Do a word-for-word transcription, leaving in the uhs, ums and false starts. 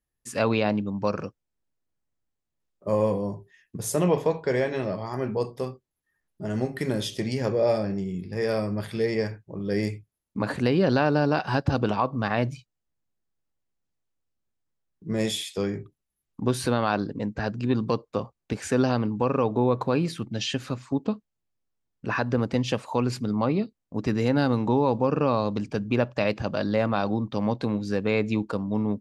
قوي يعني من بره. اه اه. بس انا بفكر يعني أنا لو هعمل بطة، انا ممكن اشتريها بقى يعني اللي هي مخلية ولا ايه؟ مخلية؟ لا لا لا، هاتها بالعظم عادي. ماشي طيب. بص بقى يا معلم، انت هتجيب البطة تغسلها من بره وجوه كويس وتنشفها في فوطة لحد ما تنشف خالص من المية، وتدهنها من جوه وبره بالتتبيلة بتاعتها بقى اللي هي معجون طماطم وزبادي وكمون